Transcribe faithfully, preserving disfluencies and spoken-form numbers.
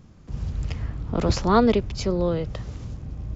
руслан рептилоид